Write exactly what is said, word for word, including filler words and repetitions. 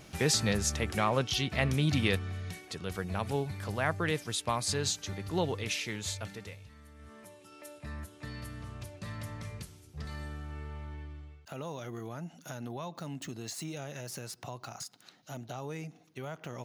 business, technology, and media deliver novel, collaborative responses to the global issues of the day. Hello, everyone, and welcome to the C I S S podcast. I'm Dawei, Director of